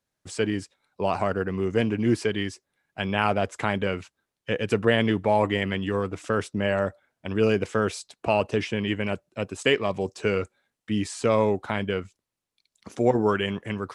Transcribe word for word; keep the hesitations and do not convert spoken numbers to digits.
cities, a lot harder to move into new cities. And now that's kind of, it's a brand new ball game, and you're the first mayor and really the first politician, even at, at the state level, to be so kind of forward in, in recruiting